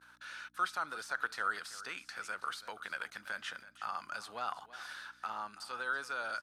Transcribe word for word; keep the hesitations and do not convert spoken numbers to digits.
First time that a Secretary of State has ever spoken at a convention um, as well. Um, so there is a,